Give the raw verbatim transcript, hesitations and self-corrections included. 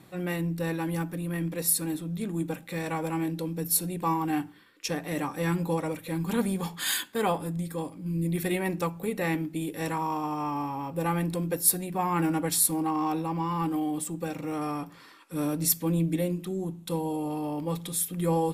Realmente la mia prima impressione su di lui perché era veramente un pezzo di pane, cioè era e ancora perché è ancora vivo, però eh, dico, in riferimento a quei tempi era veramente un pezzo di pane, una persona alla mano, super eh, eh, disponibile in tutto, molto studioso.